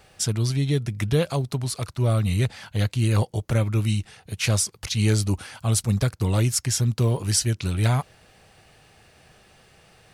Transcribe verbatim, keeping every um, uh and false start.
se dozvědět, kde autobus aktuálně je a jaký je jeho opravdový čas příjezdu. Alespoň takto laicky jsem to vysvětlil já.